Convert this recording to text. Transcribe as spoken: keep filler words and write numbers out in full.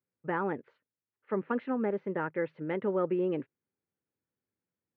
balance. From functional medicine doctors to mental well-being and